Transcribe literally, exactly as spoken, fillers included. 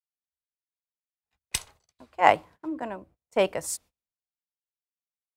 Okay, I'm going to take a